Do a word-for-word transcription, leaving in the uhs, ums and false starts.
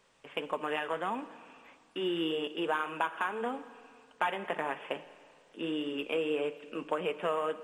hacen como de algodón y, y van bajando para enterrarse. Y eh, pues esto